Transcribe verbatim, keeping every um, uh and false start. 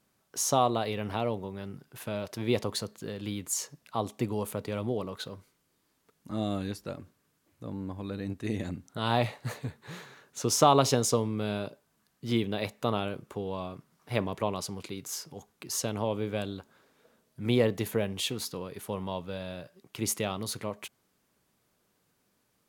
Salah i den här omgången, för att vi vet också att Leeds alltid går för att göra mål också. Ja, just det. De håller inte igen. Nej. Så Salah känns som eh, givna ettan här på hemmaplan, alltså mot Leeds. Och sen har vi väl mer differentials då i form av eh, Cristiano såklart.